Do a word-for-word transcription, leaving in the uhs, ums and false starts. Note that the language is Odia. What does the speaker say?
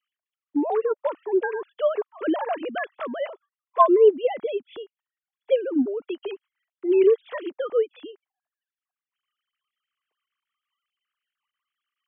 ମୋର ପସନ୍ଦର ଷ୍ଟୋର ଖୋଲା ରହିବା ସମୟ କମେଇ ଦିଆଯାଇଛି, ତେଣୁ ମୁଁ ଟିକେ ନିରୁତ୍ସାହିତ ହୋଇଛି।